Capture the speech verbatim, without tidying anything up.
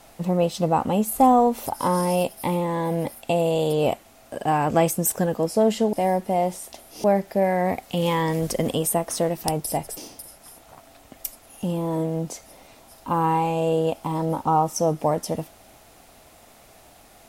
information about myself. I am a uh, licensed clinical social therapist, worker, and an A S E C certified sex. And I am also a board certified